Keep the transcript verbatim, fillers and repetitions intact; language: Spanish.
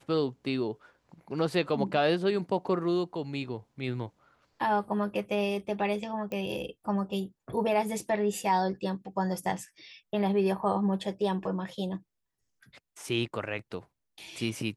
productivo. No sé, como que a veces soy un poco rudo conmigo mismo. Ah, como que te, te parece como que, como que hubieras desperdiciado el tiempo cuando estás en los videojuegos mucho tiempo, imagino. Sí, correcto. Sí, sí.